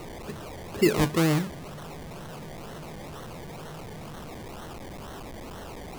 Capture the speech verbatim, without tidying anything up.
the upper